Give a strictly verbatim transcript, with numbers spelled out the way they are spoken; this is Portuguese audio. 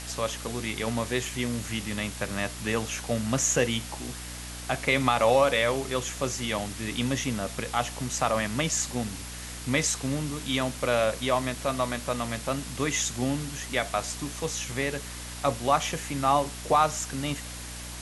só as calorias. Eu uma vez vi um vídeo na internet deles com maçarico a queimar a Oreo. Eles faziam de, imagina, acho que começaram em meio segundo, meio segundo, iam para, ia aumentando, aumentando, aumentando, dois segundos, e ah, pá, se tu fosses ver a bolacha final, quase que nem,